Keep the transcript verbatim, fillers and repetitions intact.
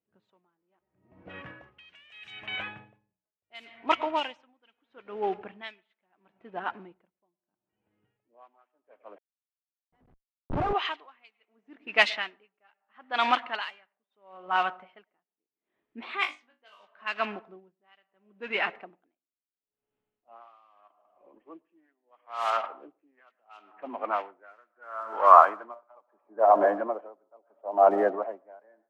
marka ugu horeysa mudane ku soo dhawow barnaamijka martida microphone waa maasanta kale hore waxaad u ahayd wasiirkii gaashaandhigga haddana mar kale ayaad ku soo laabatay xilkaasi maxaa isbedel oo kaaga muuqda wasaaradda muddadii aad ka maqnayd runtii waxaa intii hadda aan ka maqnaa wasaaradda waa ciidamada qalabka sida ama ciidamada xoogga dalka Soomaaliyeed waxay gaareen